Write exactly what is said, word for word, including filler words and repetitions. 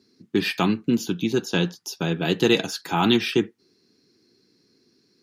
Bestanden zu dieser Zeit zwei weitere askanische